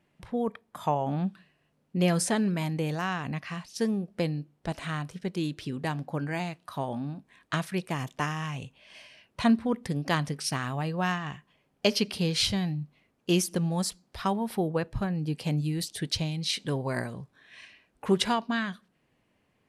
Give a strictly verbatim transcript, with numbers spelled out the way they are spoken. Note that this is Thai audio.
พูดของเนลสันแมนเดลานะคะซึ่งเป็นประธานาธิบดีผิวดำคนแรกของแอฟริกาใต้ท่านพูดถึงการศึกษาไว้ว่า education is the most powerful weapon you can use to change the world ครูชอบมาก